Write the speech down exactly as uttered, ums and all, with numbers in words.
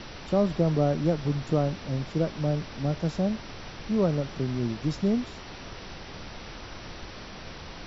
Charles Gamba, Yap Boon Chuan, and Suratman Markasan. You are not familiar with these names?